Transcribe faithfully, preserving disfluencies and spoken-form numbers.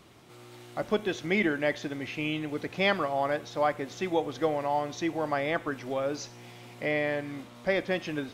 I put this meter next to the machine with the camera on it so I could see what was going on, see where my amperage was, and pay attention to